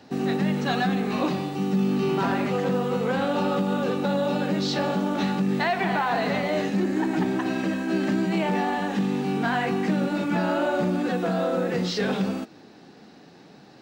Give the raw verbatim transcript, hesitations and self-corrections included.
Turn anymore. Michael wrote a motor show. Everybody. Yeah. Michael wrote a motor show.